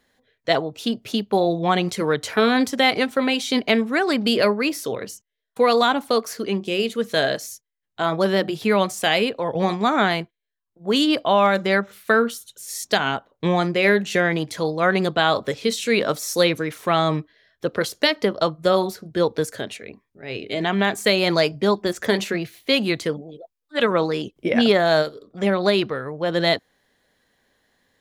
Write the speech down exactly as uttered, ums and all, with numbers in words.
that will keep people wanting to return to that information and really be a resource for a lot of folks who engage with us, uh, whether that be here on site or online. We are their first stop on their journey to learning about the history of slavery from the perspective of those who built this country, right? And I'm not saying like built this country figuratively, literally yeah. via their labor, whether that